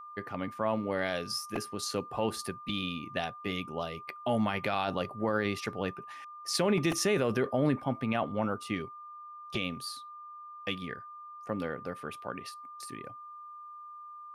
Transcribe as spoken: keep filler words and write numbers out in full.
you're coming from, whereas this was supposed to be that big, like, oh my god, like worries triple A. But Sony did say though they're only pumping out one or two games a year from their their first party studio.